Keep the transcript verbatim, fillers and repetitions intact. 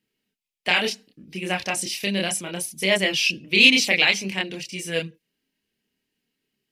dadurch, wie gesagt, dass ich finde, dass man das sehr, sehr wenig vergleichen kann durch diese